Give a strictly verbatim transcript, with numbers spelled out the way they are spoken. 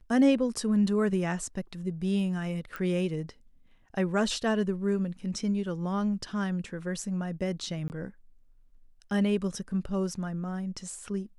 Unable to endure the aspect of the being I had created, I rushed out of the room and continued a long time traversing my bedchamber, unable to compose my mind to sleep.